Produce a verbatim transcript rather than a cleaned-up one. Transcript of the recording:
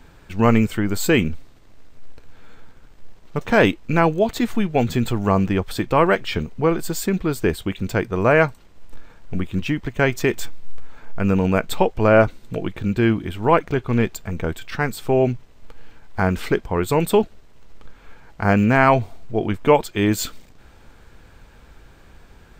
running through the scene. Okay, now what if we wanted to run the opposite direction? Well, it's as simple as this. We can take the layer and we can duplicate it, and then on that top layer what we can do is right click on it and go to transform and flip horizontal, and now what we've got is